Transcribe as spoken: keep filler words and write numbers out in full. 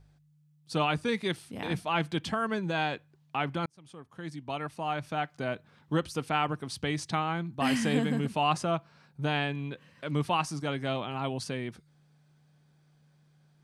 So I think if yeah. if I've determined that I've done some sort of crazy butterfly effect that rips the fabric of space-time by saving Mufasa, then Mufasa's got to go, and I will save